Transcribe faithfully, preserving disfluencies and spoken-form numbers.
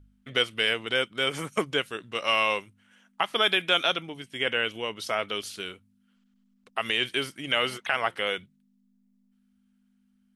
Best Man, but that, that's different. But um, I feel like they've done other movies together as well besides those two. I mean, it's, it's you know, it's kind of like a